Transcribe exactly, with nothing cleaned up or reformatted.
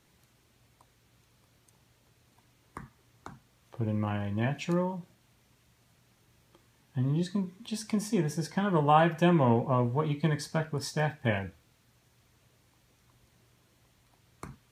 Put in my natural. And you just can, just can see this is kind of a live demo of what you can expect with StackPad.